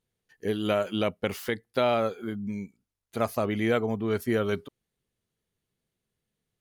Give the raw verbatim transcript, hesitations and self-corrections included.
la, la perfecta trazabilidad, como tú decías, de todo.